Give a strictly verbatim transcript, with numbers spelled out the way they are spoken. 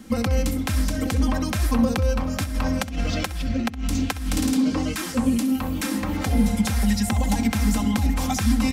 My baby, you know I do for my baby. You try to let yourself like it, promise I'm